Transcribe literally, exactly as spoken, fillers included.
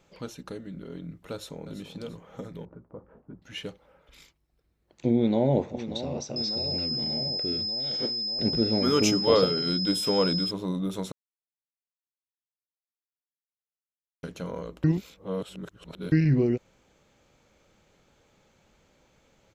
Ouais, c'est quand même une, une place en demi-finale. Ah non, peut-être pas. Peut-être plus cher. Oui, non, non, franchement, ça va, ça reste raisonnable. Non, non, on peut, on peut, on Maintenant, tu peut vois, penser. euh, deux cents, allez, deux cents, deux cents chacun. euh, ah, c'est le mec qui se fait- Oui, voilà.